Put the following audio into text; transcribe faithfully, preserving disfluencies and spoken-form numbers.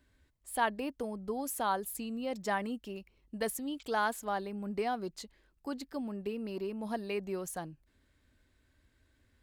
ਸਾਡੇ ਤੋਂ ਦੋ ਸਾਲ ਸੀਨੀਅਰ ਜਾਣੀ ਕੇ ਦਸਵੀਂ ਕਲਾਸ ਵਾਲੇ ਮੁੰਡਿਆਂ ਵਿਚ ਕੁੱਝ ਕੁ ਮੁੰਡੇ ਮੇਰੇ ਮੁਹੱਲੇ ਦਿਓ ਸਨ.